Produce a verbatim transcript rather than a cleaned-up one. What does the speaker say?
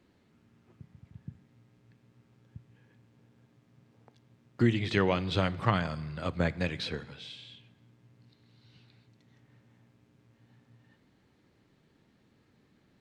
Greetings, dear ones. I'm Cryon of Magnetic Service.